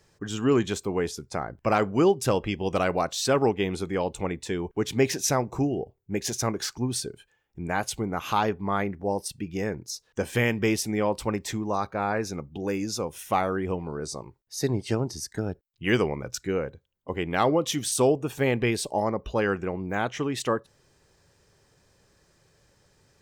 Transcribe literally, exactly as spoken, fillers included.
which is really just a waste of time. But I will tell people that I watched several games of the all twenty-two, which makes it sound cool, makes it sound exclusive. And that's when the hive mind waltz begins. The fan base in the all twenty-two lock eyes in a blaze of fiery homerism. Sidney Jones is good. You're the one that's good. Okay, now once you've sold the fan base on a player, they'll naturally start